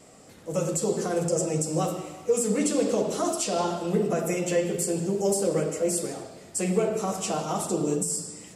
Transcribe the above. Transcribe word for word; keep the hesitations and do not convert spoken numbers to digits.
although the tool kind of does need some love. It was originally called PathChart and written by Van Jacobson, who also wrote Traceroute. So he wrote PathChart afterwards,